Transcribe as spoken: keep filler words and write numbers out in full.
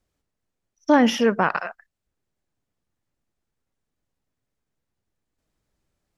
算是吧。